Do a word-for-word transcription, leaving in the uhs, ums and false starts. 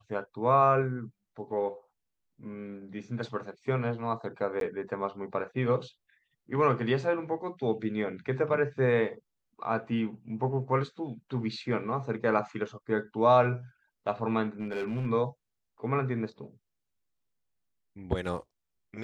sociedad actual, un poco mm, distintas percepciones, ¿no? Acerca de, de temas muy parecidos. Y bueno, quería saber un poco tu opinión. ¿Qué te parece a ti, un poco, cuál es tu, tu visión, ¿no? Acerca de la filosofía actual, la forma de entender el mundo? ¿Cómo la entiendes tú? Bueno,